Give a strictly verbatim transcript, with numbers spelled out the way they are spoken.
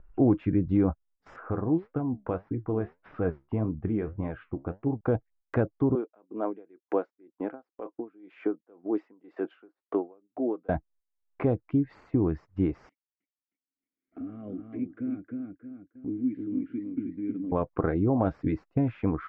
очередью. С хрустом посыпалась со стен древняя штукатурка, которую обновляли последний раз, похоже, еще до восемьдесят шестого года. Как и все здесь. «Ал, ты как?» Высунувшись из дверного проема, свистящим